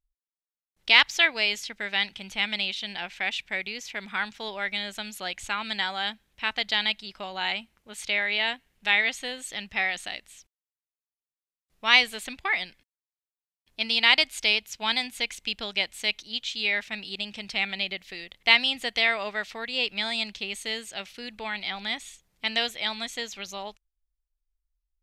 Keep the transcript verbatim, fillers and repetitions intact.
GAPs are ways to prevent contamination of fresh produce from harmful organisms like Salmonella, pathogenic E. coli, Listeria, viruses, and parasites. Why is this important? In the United States, one in six people get sick each year from eating contaminated food. That means that there are over forty-eight million cases of foodborne illness, and those illnesses result